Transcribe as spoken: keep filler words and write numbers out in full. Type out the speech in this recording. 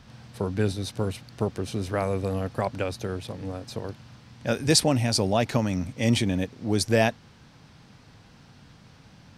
for business pur purposes rather than a crop duster or something of that sort. Uh, this one has a Lycoming engine in it. Was that